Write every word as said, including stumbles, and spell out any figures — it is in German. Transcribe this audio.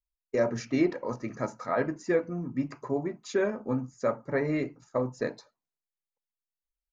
Er besteht aus den Katastralbezirken Vítkovice und Zapree V Z.